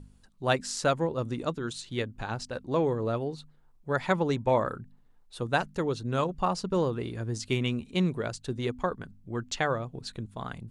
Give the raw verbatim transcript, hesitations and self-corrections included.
like several of the others he had passed at lower levels, were heavily barred, so that there was no possibility of his gaining ingress to the apartment where Tara was confined.